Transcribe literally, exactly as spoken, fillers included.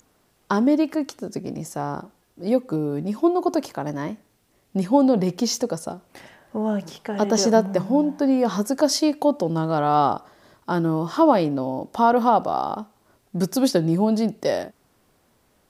アメリカ来た時にさ、よく日本のこと聞かれない？日本の歴史とかさ。うわ、聞かれる。私だって本当に恥ずかしいことながら、あのハワイのパールハーバーぶっ潰した日本人って